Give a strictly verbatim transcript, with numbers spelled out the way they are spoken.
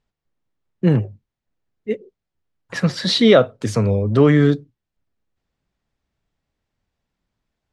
うん。え、その寿司屋ってその、どういう、